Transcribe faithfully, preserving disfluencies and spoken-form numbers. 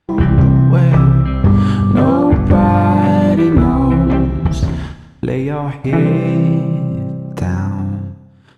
Nobody knows. Lay your head down.